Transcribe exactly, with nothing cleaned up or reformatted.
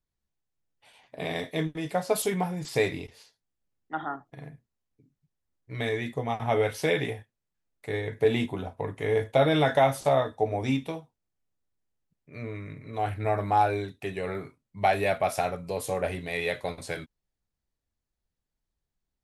Eh, en mi casa soy más de series. Ajá. Eh, Me dedico más a ver series que películas, porque estar en la casa comodito, mm, no es normal que yo vaya a pasar dos horas y media concentrado